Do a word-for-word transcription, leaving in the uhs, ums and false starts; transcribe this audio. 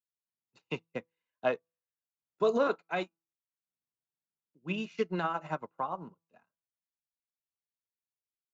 I but look, I we should not have a problem with that.